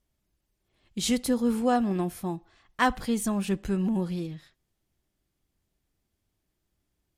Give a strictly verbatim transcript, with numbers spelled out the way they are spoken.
« Je te revois, mon enfant, à présent je peux mourir. »